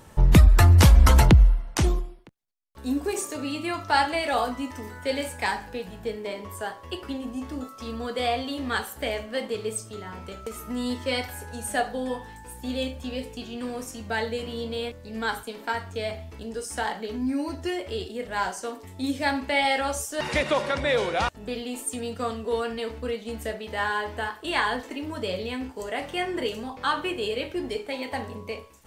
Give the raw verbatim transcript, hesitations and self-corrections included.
In questo video parlerò di tutte le scarpe di tendenza e quindi di tutti i modelli must have delle sfilate. Sneakers, i sabot, stiletti vertiginosi, ballerine. Il must infatti è indossarle nude e il raso. I camperos, che tocca a me ora, bellissimi con gonne oppure jeans a vita alta, e altri modelli ancora che andremo a vedere più dettagliatamente.